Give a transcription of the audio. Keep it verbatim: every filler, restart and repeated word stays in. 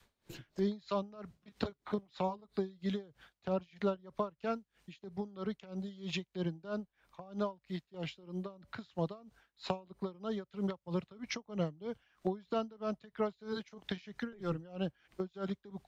ve insanlar bir takım sağlıkla ilgili tercihler yaparken işte bunları kendi yiyeceklerinden, hane halkı ihtiyaçlarından kısmadan sağlıklarına yatırım yapmaları tabii çok önemli. O yüzden de ben tekrar size de çok teşekkür ediyorum. Yani özellikle bu